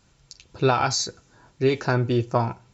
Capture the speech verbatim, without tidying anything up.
plus they can be found